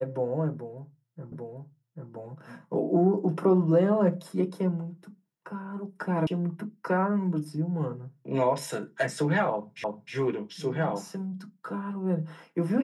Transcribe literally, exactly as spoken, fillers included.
É bom, é bom, é bom, é bom. O, o, o problema aqui é que é muito caro, cara. É muito caro no Brasil, mano. Nossa, é surreal. Juro, surreal. Nossa, é muito caro, velho. Eu vi